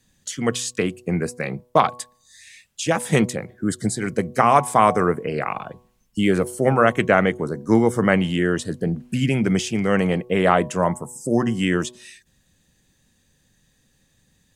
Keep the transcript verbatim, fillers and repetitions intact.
too much stake in this thing. But Geoff Hinton, who is considered the godfather of A I, he is a former academic, was at Google for many years, has been beating the machine learning and A I drum for forty years.